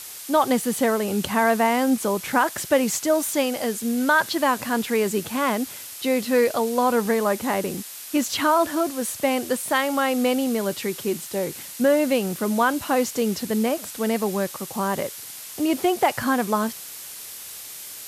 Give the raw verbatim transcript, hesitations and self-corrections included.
Not necessarily in caravans or trucks, but he's still seen as much of our country as he can due to a lot of relocating. His childhood was spent the same way many military kids do, moving from one posting to the next whenever work required it. And you'd think that kind of life